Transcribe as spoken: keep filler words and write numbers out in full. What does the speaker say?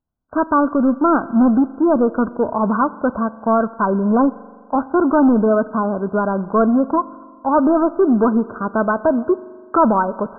छपालको रूपमा म वित्तीय रेकर्डको अभाव तथा कर फाइलिङलाई असर गर्ने व्यवसायहरूद्वारा गरिएको अव्यवस्थित बही खाताबाट दिक्क भएको छु।